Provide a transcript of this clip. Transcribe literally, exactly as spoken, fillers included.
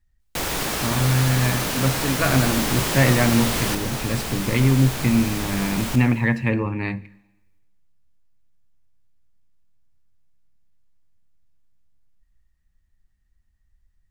آه، بس لا انا متفائل يعني ماتش الكلاسيكو الجاي، وممكن آه، ممكن نعمل حاجات حلوه هناك.